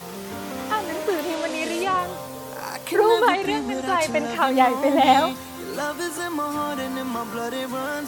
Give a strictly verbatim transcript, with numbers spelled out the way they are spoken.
อ่านหนังสือพิมพ์วันนี้หรือยังรู้ไหมเรื่องเป็นใจเป็นข่าวใหญ่ไปแล้ว